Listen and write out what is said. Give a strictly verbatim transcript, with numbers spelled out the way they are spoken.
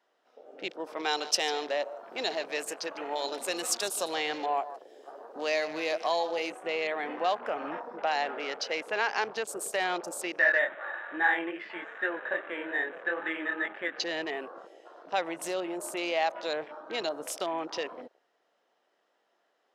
people from out of town that, you know, have visited New Orleans. And it's just a landmark where we're always there and welcomed by Leah Chase. And I, I'm just astounded to see that at ninety, she's still cooking and still being in the kitchen, and her resiliency after, you know, the storm took